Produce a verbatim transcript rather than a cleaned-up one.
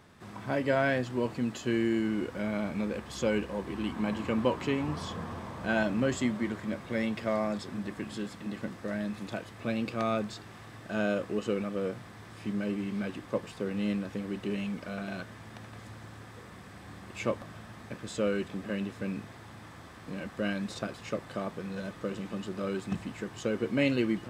Hi guys, welcome to uh, another episode of Elite Magic Unboxings. Uh, mostly we'll be looking at playing cards and differences in different brands and types of playing cards. Uh, also another few maybe Magic props thrown in. I think we'll be doing uh, a shop episode comparing different you know, brands, types of shop carp and the pros and cons of those in the future episode. But mainly we